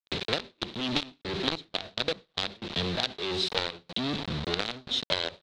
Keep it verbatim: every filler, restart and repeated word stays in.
it will be replaced by other party, and that is called chief branch of